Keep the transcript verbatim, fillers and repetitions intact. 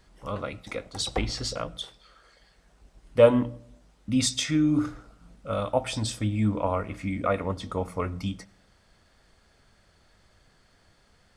I like to get the spaces out. Then these two uh, options for you are if you either want to go for a detail